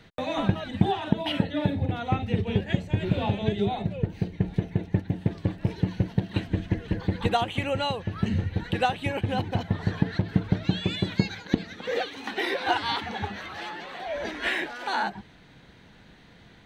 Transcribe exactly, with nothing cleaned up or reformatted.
Kita kira now. Kita kira now.